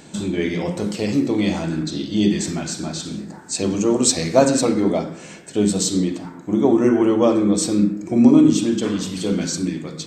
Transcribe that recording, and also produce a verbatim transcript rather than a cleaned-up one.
성도에게 어떻게 행동해야 하는지 이에 대해서 말씀하십니다. 세부적으로 세 가지 설교가 들어있었습니다. 우리가 오늘 보려고 하는 것은 본문은 이십일 절 이십이 절 말씀을 읽었죠.